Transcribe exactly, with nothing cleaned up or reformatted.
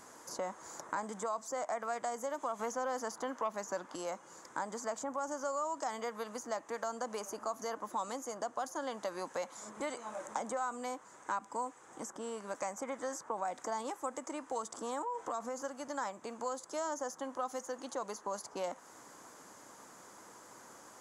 है। एंड जो जॉब से एडवर्टाइजर है प्रोफेसर और असिस्टेंट प्रोफेसर की है। एंड जो सिलेक्शन प्रोसेस होगा वो candidate will be selected on the basic of their performance in the personal interview पे। जो जो हमने आपको इसकी वैकेंसी डिटेल्स प्रोवाइड कराई है, फोर्टी थ्री पोस्ट की हैं, वो प्रोफेसर की तो नाइनटीन पोस्ट की है, असिस्टेंट प्रोफेसर की चौबीस पोस्ट की है।